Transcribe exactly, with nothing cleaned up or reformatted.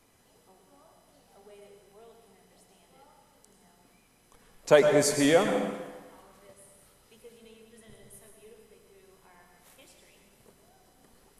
a, a way that the world can understand it. You know? Take this here. Because you know you presented it so beautifully through our history.